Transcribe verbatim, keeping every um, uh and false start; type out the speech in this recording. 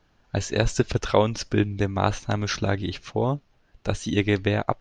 Als erste vertrauensbildende Maßnahme schlage ich vor, dass Sie Ihr Gewehr ablegen.